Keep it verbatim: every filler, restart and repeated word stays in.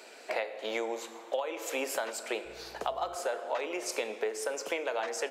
है use oil free sunscreen. अब अक्सर ऑयली स्किन पे सनस्क्रीन लगाने से